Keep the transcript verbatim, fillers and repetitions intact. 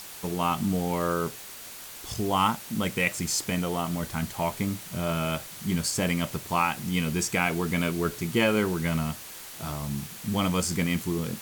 a lot more plot. Like they actually spend a lot more time talking, uh, you know, setting up the plot. You know, this guy, we're gonna work together. We're gonna, um, one of us is gonna influence